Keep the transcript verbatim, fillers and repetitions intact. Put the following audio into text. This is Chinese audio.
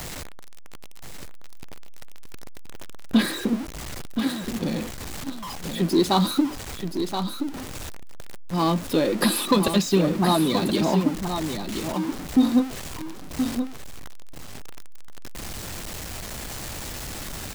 对，实际上，实际上，啊，对，刚刚我在新闻看到你了以后，新闻看到你了以后，